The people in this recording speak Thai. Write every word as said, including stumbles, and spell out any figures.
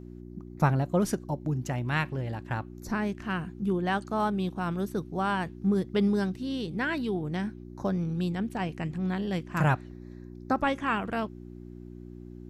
ฟังแล้วก็รู้สึกอบอุ่นใจมากเลยล่ะครับใช่ค่ะอยู่แล้วก็มีความรู้สึกว่าเป็นเมืองที่น่าอยู่นะคนมีน้ำใจกันทั้งนั้นเลยค่ะครับต่อไปค่ะเรา